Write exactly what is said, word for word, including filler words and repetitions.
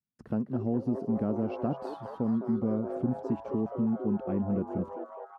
Krankenhauses in Gaza-Stadt von über fünfzig Toten und hundertfünfzig